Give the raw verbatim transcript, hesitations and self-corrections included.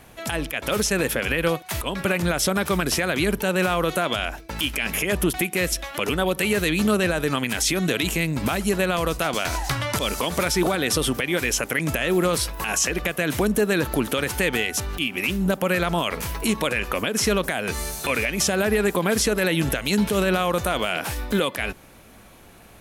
Al catorce de febrero, compra en la zona comercial abierta de La Orotava y canjea tus tickets por una botella de vino de la denominación de origen Valle de la Orotava. Por compras iguales o superiores a treinta euros, acércate al Puente del Escultor Esteves y brinda por el amor y por el comercio local. Organiza el área de comercio del Ayuntamiento de La Orotava. Local.